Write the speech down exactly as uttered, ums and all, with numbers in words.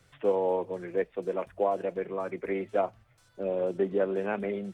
con il resto della squadra per la ripresa eh, degli allenamenti